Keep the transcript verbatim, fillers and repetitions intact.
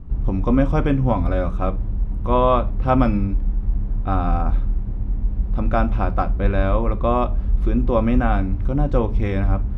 ผมก็ไม่ค่อยเป็นห่วงอะไรหรอกครับก็ถ้ามันอ่าทำการผ่าตัดไปแล้วแล้วก็ฟื้นตัวไม่นานก็น่าจะโอเคนะครับ